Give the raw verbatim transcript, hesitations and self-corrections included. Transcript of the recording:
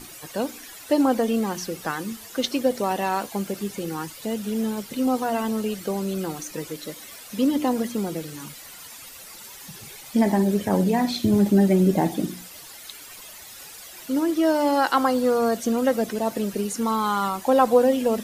pe Mădălina Sultan, câștigătoarea competiției noastre din primăvara anului două mii nouăsprezece. Bine te-am găsit, Mădălina! Bine te-am găsit, Claudia, și mulțumesc de invitație! Noi uh, am mai uh, ținut legătura prin prisma colaborărilor